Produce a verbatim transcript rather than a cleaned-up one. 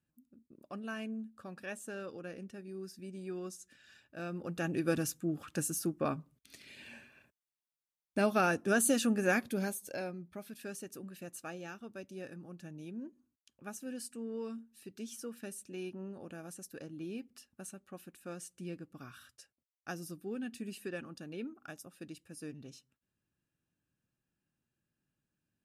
Online-Kongresse oder Interviews, Videos ähm, und dann über das Buch. Das ist super. Laura, du hast ja schon gesagt, du hast ähm, Profit First jetzt ungefähr zwei Jahre bei dir im Unternehmen. Was würdest du für dich so festlegen oder was hast du erlebt? Was hat Profit First dir gebracht? Also sowohl natürlich für dein Unternehmen als auch für dich persönlich.